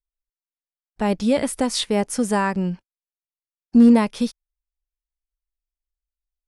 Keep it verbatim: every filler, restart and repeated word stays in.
Bei dir ist das schwer zu sagen. Nina kichert.